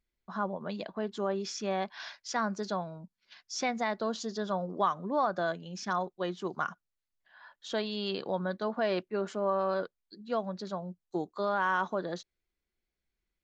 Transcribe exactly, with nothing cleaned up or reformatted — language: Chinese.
的话，我们也会做一些像这种，现在都是这种网络的营销为主嘛，所以我们都会比如说用这种谷歌啊，或者是